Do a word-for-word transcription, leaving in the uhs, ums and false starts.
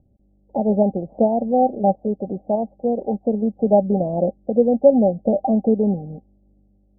ad esempio il server, la suite di software o servizi da abbinare ed eventualmente anche i domini.